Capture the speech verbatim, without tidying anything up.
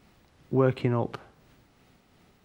working up